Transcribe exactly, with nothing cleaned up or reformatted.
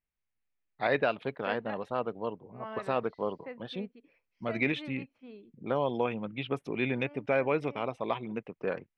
عادي على فكره، عادي، انا بساعدك برضو، انا بساعدك معلش برضو، ماشي. شات ما تجيليش جي بي تي. تي لا والله، ما تجيش بس تقولي لي النت بتاعي بايظ وتعالى صلح لي النت بتاعي.